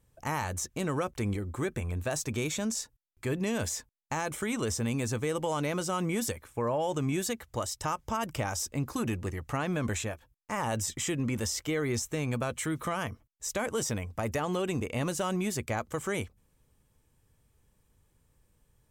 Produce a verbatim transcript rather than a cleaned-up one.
Ads interrupting your gripping investigations? Good news. Ad-free listening is available on Amazon Music for all the music plus top podcasts included with your Prime membership. Ads shouldn't be the scariest thing about true crime. Start listening by downloading the Amazon Music app for free.